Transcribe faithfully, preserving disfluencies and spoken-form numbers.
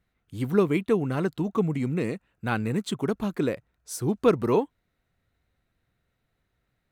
இவ்ளோ வெயிட்ட உன்னால தூக்க முடியும்னு நான் நினைச்சு கூட பாக்கல, சூப்பர் ப்ரோ!